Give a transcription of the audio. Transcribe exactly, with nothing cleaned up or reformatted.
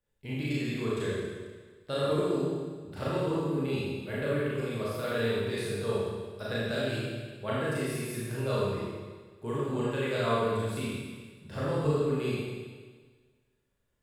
ఇంటికి తిరిగి వచ్చాడు. తన కొడుకు ధర్మబురుగుణ్ణి వెంటబెట్టుకుని వస్తాడనే ఉద్దేశంతో అతని తల్లి వంటచేసి సిద్ధంగా ఉంది. కొడుకు ఒంటరిగా రావడం చూసి ధర్మబురుగుణ్ణి